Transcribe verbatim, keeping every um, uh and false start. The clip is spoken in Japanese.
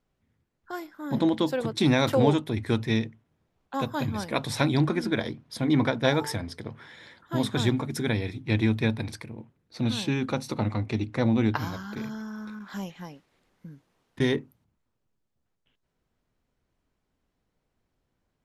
はいはい。もともとそれはこっちに長くもうちょっ超と行く予定あ、だったんですけど、はいはい。あとさん、よんかげつぐらい、その今が大学生なんですけど、もう少し4はいはい。ヶ月ぐらいやり、やる予定だったんですけど、そのはい。就活とかの関係で一回戻る予定になって、ああ、はいはい。うん。で、